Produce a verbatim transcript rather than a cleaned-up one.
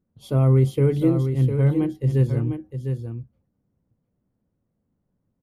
saw resurgence in Hermetism.